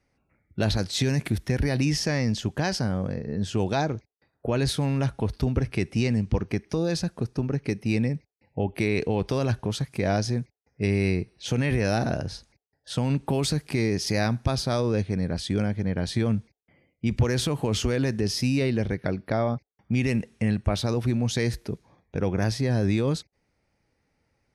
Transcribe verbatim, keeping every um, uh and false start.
las acciones que usted realiza en su casa, en su hogar, cuáles son las costumbres que tienen, porque todas esas costumbres que tienen o, que, o todas las cosas que hacen eh, son heredadas, son cosas que se han pasado de generación a generación. Y por eso Josué les decía y les recalcaba, miren, en el pasado fuimos esto, pero gracias a Dios